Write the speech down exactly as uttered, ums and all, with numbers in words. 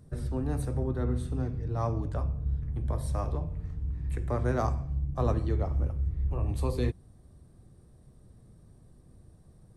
testimonianza proprio della persona che l'ha avuta in passato, che parlerà alla videocamera. Ora non so se